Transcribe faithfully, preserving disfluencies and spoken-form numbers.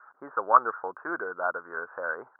He's a wonderful tutor, that of yours, Harry.